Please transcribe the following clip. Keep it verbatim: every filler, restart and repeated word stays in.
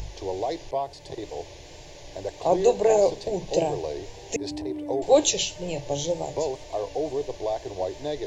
А доброе утро. Ты хочешь мне пожелать?